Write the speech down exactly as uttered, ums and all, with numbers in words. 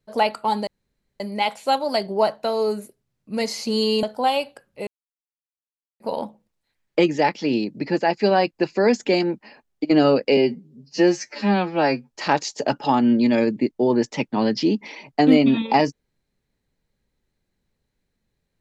like on the next level, like what those machines look like is cool. Exactly, because I feel like the first game, you know, it just kind of like touched upon, you know, the, all this technology. And then Hmm. as